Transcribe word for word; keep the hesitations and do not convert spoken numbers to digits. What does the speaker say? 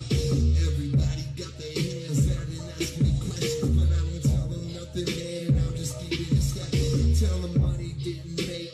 Everybody got their hands out and ask me questions, but I don't tell them nothing, man. I'm just keeping it stacking. Tell them money didn't make